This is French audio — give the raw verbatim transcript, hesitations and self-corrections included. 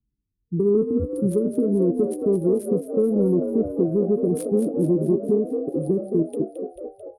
Dans les parties inférieures exposées se forment une courte végétation avec des terres adaptées.